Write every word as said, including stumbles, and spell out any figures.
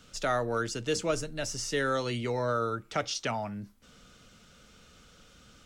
Star Wars, that this wasn't necessarily your touchstone.